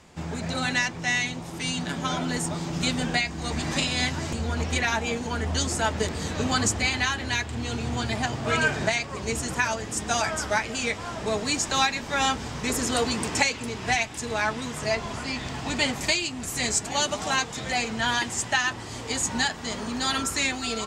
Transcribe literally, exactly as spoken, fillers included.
We're doing our thing, feeding the homeless, giving back what we can. We want to get out here, we want to do something. We want to stand out in our community, we want to help bring it back, and this is how it starts right here. Where we started from, this is where we're taking it back to our roots. As you see, we've been feeding since twelve o'clock today, non-stop. It's nothing, you know what I'm saying? We